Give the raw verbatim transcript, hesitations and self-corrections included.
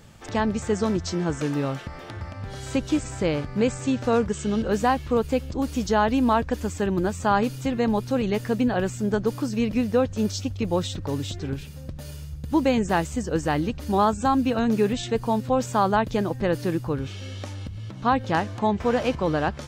bir sezon için hazırlıyor. sekiz S. Massey Ferguson'un özel Protect U ticari marka tasarımına sahiptir ve motor ile kabin arasında dokuz virgül dört inçlik bir boşluk oluşturur. Bu benzersiz özellik, muazzam bir ön görüş ve konfor sağlarken operatörü korur. Parker, konfora ek olarak,